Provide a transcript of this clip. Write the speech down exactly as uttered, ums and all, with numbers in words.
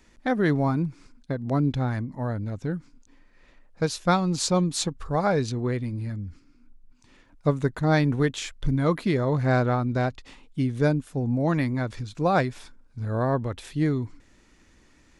Everyone, at one time or another, has found some surprise awaiting him, of the kind which Pinocchio had on that eventful morning of his life. There are but few.